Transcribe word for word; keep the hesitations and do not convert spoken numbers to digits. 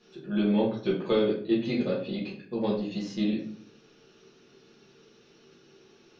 Le manque de preuves épigraphiques rend difficile